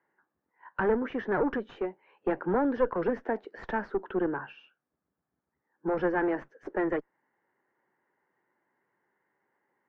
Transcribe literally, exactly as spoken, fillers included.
Ale musisz nauczyć się, jak mądrze korzystać z czasu, który masz. Może zamiast spędzać